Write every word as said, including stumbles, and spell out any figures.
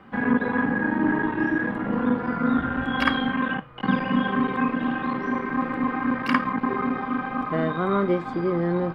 T'as vraiment décidé de me